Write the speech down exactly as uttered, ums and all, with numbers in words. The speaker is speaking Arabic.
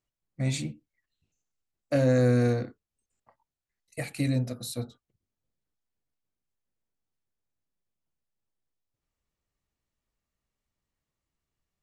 ماشي. أه... احكي لي انت قصته.